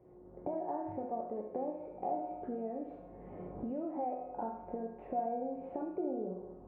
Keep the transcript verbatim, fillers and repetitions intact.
Tell us about the best experience you had after trying something new.